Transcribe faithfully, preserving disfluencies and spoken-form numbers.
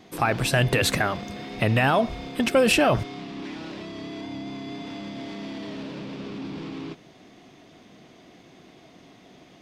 five percent discount. And now, enjoy the show.